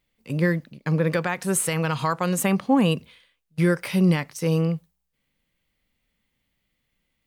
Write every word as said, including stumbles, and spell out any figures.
you're, I'm going to go back to the same, I'm going to harp on the same point. You're connecting